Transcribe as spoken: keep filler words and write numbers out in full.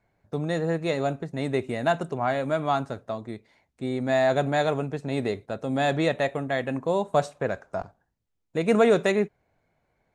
तुमने जैसे कि वन पीस नहीं देखी है ना, तो तुम्हारे मैं मान सकता हूँ कि कि मैं अगर मैं अगर वन पीस नहीं देखता तो मैं भी अटैक ऑन टाइटन को फर्स्ट पे रखता। लेकिन वही होता है कि